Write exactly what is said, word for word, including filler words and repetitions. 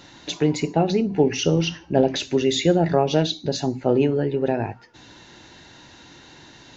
Els principals impulsors de l'Exposició de Roses de Sant Feliu de Llobregat.